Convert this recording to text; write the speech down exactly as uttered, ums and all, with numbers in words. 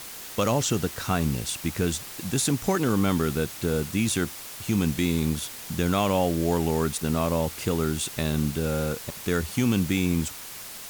but also the kindness, because it's important to remember that uh, these are human beings. They're not all warlords. They're not all killers, and uh, they're human beings